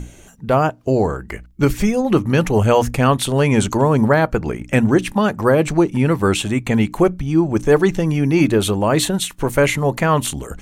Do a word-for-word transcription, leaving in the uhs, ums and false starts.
dot org. The field of mental health counseling is growing rapidly, and Richmont Graduate University can equip you with everything you need as a licensed professional counselor.